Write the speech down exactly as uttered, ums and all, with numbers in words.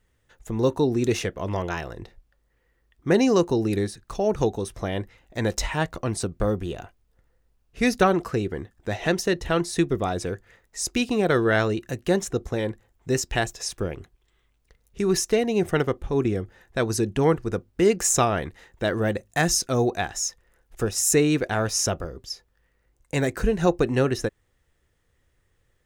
From local leadership on Long Island. Many local leaders called Hochul's plan an attack on suburbia. Here's Don Clavin, the Hempstead Town Supervisor, speaking at a rally against the plan this past spring. He was standing in front of a podium that was adorned with a big sign that read S O S, for Save Our Suburbs. And I couldn't help but notice that